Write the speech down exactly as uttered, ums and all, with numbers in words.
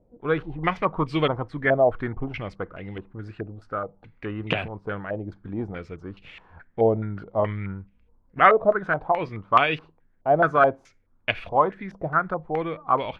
Oder ich, ich mach's mal kurz so, weil dann kannst du gerne auf den politischen Aspekt eingehen, weil ich bin mir sicher, du bist da derjenige von uns, der um einiges belesener ist als ich. Und ähm, Marvel Comics tausend war ich einerseits erfreut, wie es gehandhabt wurde, aber auch